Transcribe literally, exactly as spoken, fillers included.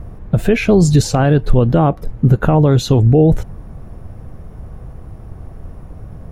Officials decided to adopt the colors of both